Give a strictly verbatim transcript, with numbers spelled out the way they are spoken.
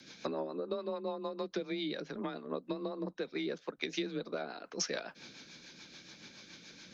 No, no, no, no, no, no, no te rías, hermano, no, no, no, no te rías, porque sí es verdad, o sea,